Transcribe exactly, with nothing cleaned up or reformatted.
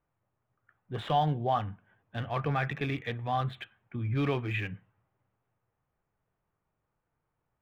The song won and automatically advanced to Eurovision.